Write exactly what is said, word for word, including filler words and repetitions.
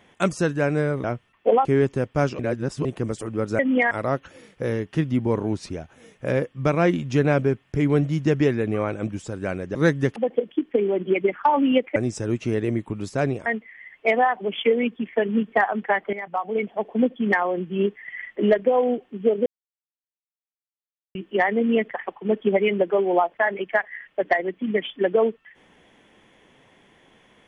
ئەم سەردانە کەوێتە پاش دەستەوەی کە مەسعود وەرزانی عێراق کردی بۆ ڕووسیا. بەڕای جەنابێ پەیوەندی دەبێت لە نێوان ئەم دوو سەردانەدا ڕێک دەکەوێت پەیوەندیە بێ خاڵی یەکەنی سەرۆکی هەرێمی کوردستانی عێراق بە شێوەیەکی فەرمی تا ئەم کاتەیە با بڵێن حکوومەتی ناوەندی لەگەڵ زۆر یانە نییە کە حکوومەتی هەرێم لەگەڵ وڵاتانێکە بە تایبەتی لەگەڵ